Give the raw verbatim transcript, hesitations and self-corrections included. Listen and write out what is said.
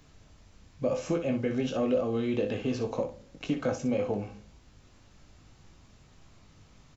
but food and beverage outlets are worried that the haze will keep customers at home